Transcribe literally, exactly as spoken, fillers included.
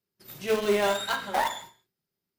Julia.